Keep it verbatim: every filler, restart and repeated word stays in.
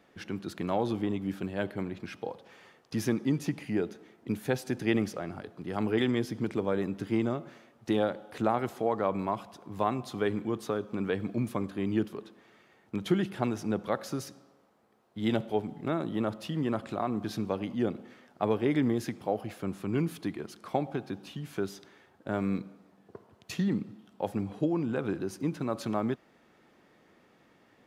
stimmt es genauso wenig wie für den herkömmlichen Sport. Die sind integriert in feste Trainingseinheiten. Die haben regelmäßig mittlerweile einen Trainer, der klare Vorgaben macht, wann, zu welchen Uhrzeiten, in welchem Umfang trainiert wird. Natürlich kann es in der Praxis je nach, ne, je nach Team, je nach Clan ein bisschen variieren. Aber regelmäßig brauche ich für ein vernünftiges, kompetitives ähm, Team auf einem hohen Level, das international mit